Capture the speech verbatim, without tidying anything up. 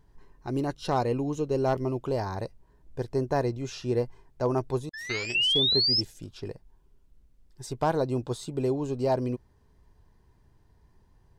a minacciare l'uso dell'arma nucleare per tentare di uscire da una posizione sempre più difficile. Si parla di un possibile uso di armi nucleari